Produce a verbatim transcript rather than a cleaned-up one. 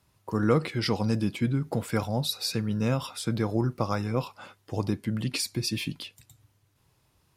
Colloques, journées d'études, conférences, séminaires se déroulent par ailleurs pour des publics spécifiques.